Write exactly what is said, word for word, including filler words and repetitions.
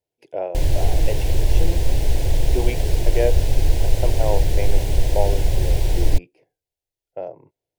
of uh, education. Two weeks, I guess. Somehow managed to fall into a two week um,